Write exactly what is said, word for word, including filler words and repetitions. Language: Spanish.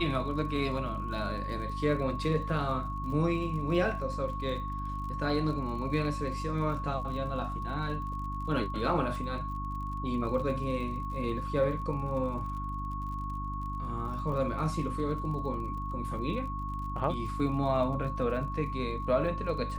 Sí, me acuerdo que bueno, la energía como en Chile estaba muy, muy alta, o sea, porque estaba yendo como muy bien en la selección, estábamos llegando a la final, bueno, llegamos a la final, y me acuerdo que eh, lo fui a ver como, ah, joder, ah sí, lo fui a ver como con, con mi familia. Ajá. Y fuimos a un restaurante que probablemente lo cachai,